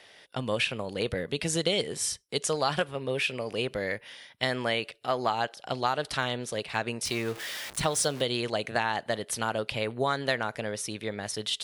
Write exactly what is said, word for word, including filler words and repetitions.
emotional labor, because it is. It's a lot of emotional labor, and like a lot a lot of times like having to tell somebody like that that it's not okay. One, they're not going to receive your message.